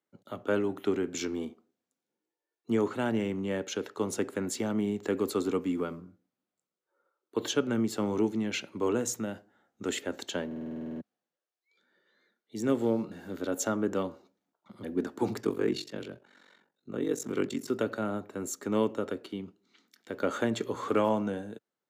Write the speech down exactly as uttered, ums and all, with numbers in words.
Apelu, który brzmi: nie ochraniaj mnie przed konsekwencjami tego, co zrobiłem. Potrzebne mi są również bolesne doświadczenia. I znowu wracamy do, jakby do punktu wyjścia, że no jest w rodzicu taka tęsknota, taki, taka chęć ochrony